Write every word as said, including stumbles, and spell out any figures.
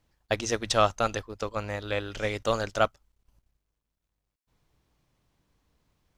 Aquí se escucha bastante justo con el, el reggaetón, el trap.